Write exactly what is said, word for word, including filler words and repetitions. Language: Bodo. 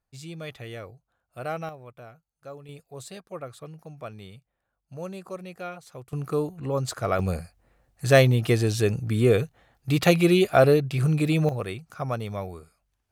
जि मायथाइयाव, रानावतआ गावनि असे प्रडाक्शन कम्पानी मणिकर्णिका सावथुनखौ ल'न्च खालामो, जायनि गेजेरजों बियो दिथागिरि आरो दिहुनगिरि महरै खामानि मावो।